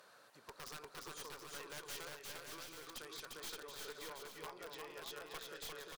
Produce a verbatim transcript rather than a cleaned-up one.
i pokazaniu tego, co jest najlepsze w różnych częściach naszego regionu. Mam nadzieję, że faktycznie